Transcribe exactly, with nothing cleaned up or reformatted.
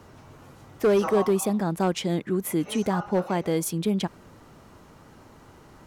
作为一个对香港造成如此巨大破坏的行政长，